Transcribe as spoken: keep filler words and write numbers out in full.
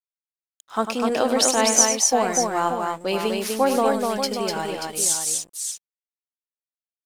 honking an oversized horn while waving forlornly to the audience.